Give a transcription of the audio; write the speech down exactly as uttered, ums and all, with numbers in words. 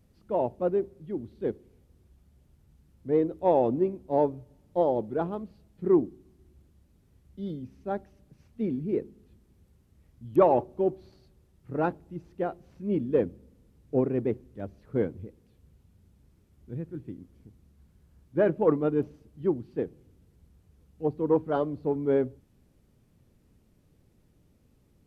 skapade Josef med en aning av Abrahams tro, Isaks stillhet, Jakobs praktiska snille och Rebeckas skönhet. Det är väl fint. Där formades Josef och står då fram som